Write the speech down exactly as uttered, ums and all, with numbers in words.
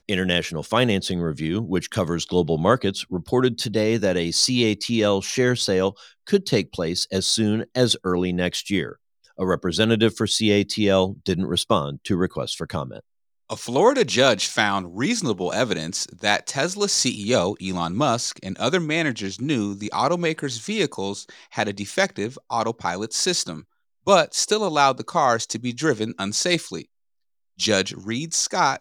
International Financing Review, which covers global markets, reported today that a C A T L share sale could take place as soon as early next year. A representative for C A T L didn't respond to requests for comment. A Florida judge found reasonable evidence that Tesla's C E O, Elon Musk, and other managers knew the automaker's vehicles had a defective autopilot system, but still allowed the cars to be driven unsafely. Judge Reed Scott